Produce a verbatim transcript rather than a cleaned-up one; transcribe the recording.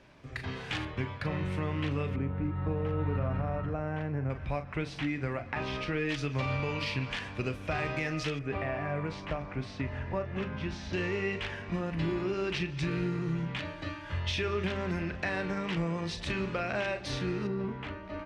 They come from lovely people with a hard line and hypocrisy. There are ashtrays of emotion for the fag ends of the aristocracy. What would you say? What would you do? Children and animals two by two.